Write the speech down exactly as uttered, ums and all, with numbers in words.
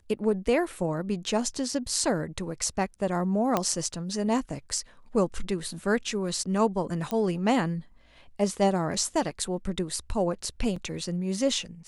It would therefore be just as absurd to expect that our moral systems and ethics will produce virtuous, noble, and holy men, as that our aesthetics will produce poets, painters, and musicians.